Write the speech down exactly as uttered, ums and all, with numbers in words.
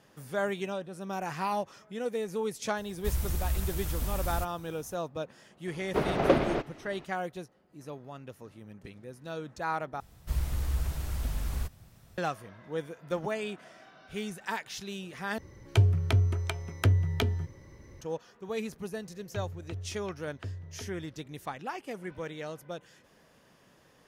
Very, you know, it doesn't matter how, you know, there's always Chinese whispers about individuals, not about Amil herself, but you hear things, you portray characters. He's a wonderful human being. There's no doubt about it. I love him with the way he's actually handled, the way he's presented himself with the children, truly dignified, like everybody else, but